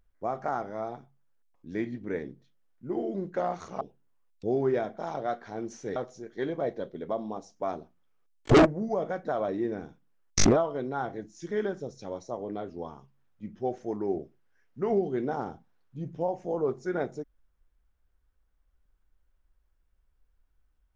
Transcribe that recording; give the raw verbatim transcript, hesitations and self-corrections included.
wa ka ga Ladybrand le o nka kgao go ya ka ga council ge le baetapele ba mmasepala go bua ka taba ena ya gore na re tshireletsa setšhaba sa rona jwang diphoofolong le gore na diphoofolo tsena tse